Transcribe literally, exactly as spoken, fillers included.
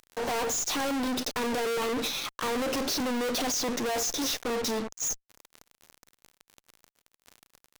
Ortsteil liegt an der Lahn, einige Kilometer südwestlich von Dietz.